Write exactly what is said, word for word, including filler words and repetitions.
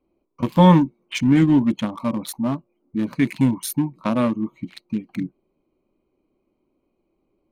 Чулуун чимээгүй гэж анхааруулснаа "Ярихыг хэн хүснэ, гараа өргөх хэрэгтэй" гэв.